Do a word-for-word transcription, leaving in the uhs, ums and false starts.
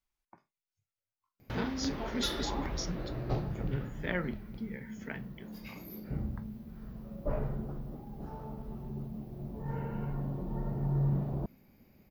That's a Christmas present from a very dear friend of mine.